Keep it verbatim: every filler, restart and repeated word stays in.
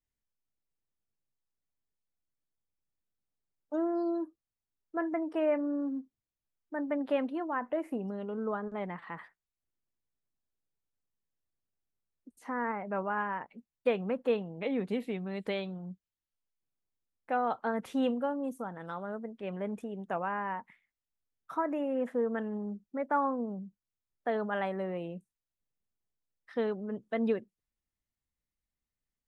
อืมมันเป็นเกมมันเป็นเกมที่วัดด้วยฝีมือล้วนๆเลยนะคะใช่แบบว่าเก่งไม่เก่งก็อยู่ที่ฝีมือตัวเองก็เออทีมก็มีส่วนอ่ะเนาะมันก็เป็นเกมเล่นทีมแต่ว่าข้อดีคือมันไม่ต้องเติมอะไรเลยคือมันมันหยุด